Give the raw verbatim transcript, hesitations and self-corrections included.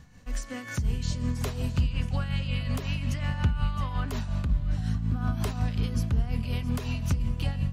Expectations, they keep weighing me down. My heart is begging me to get